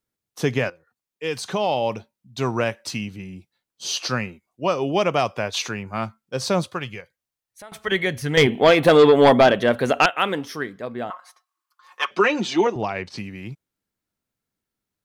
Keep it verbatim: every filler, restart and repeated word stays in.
together. It's called DirecTV Stream. What what about that stream, huh? That sounds pretty good. Sounds pretty good to me. Why don't you tell me a little bit more about it, Jeff? Because I'm intrigued, I'll be honest. It brings your live T V